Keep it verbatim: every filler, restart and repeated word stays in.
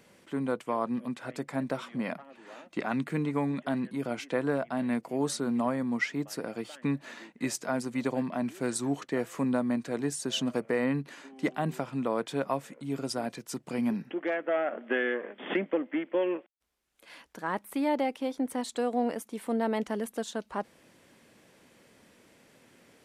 geplündert worden und hatte kein Dach mehr. Die Ankündigung, an ihrer Stelle eine große neue Moschee zu errichten, ist also wiederum ein Versuch der fundamentalistischen Rebellen, die einfachen Leute auf ihre Seite zu bringen. Drahtzieher der Kirchenzerstörung ist die fundamentalistische Partei.